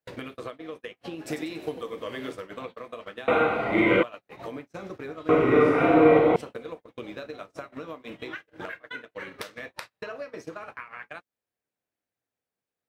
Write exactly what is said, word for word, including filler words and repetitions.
de nuestros amigos de King T V, junto con tu amigo el servidor, el perro de la mañana. Comenzando primeramente, vamos a tener la oportunidad de lanzar nuevamente la página por internet. Te la voy a mencionar a gran